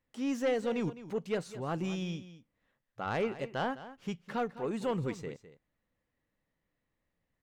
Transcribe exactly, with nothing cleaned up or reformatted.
কি যে এজনী উৎপতীয়া ছোৱালী, তাইৰ এটা শিক্ষাৰ প্ৰয়োজন হৈছে।